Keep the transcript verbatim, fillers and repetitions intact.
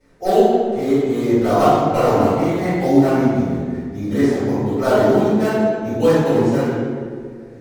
o que eh, trabajes para una pyme o una pyme. Ingresas con tu clave única y puedes comenzar